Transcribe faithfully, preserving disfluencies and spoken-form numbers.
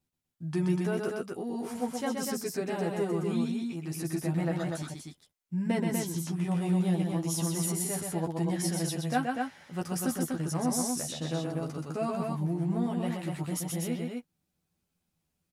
de méthode aux frontières de ce que tolère la théorie et de ce que permet la pratique. Même si nous pouvions réunir les conditions nécessaires pour obtenir ce résultat, votre simple présence, la chaleur de votre corps, vos mouvements, l'air que vous respirez,